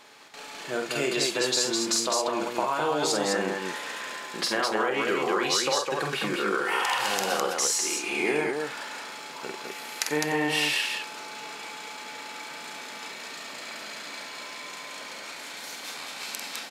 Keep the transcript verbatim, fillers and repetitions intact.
Okay, just finished installing the files, and it's now ready to restart the computer. Uh, let's see here. Finish.